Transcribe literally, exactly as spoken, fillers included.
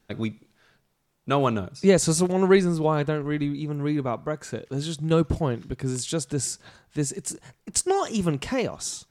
Like we, no one knows. Yeah, so it's one of the reasons why I don't really even read about Brexit. There's just no point because it's just this, this. It's it's not even chaos.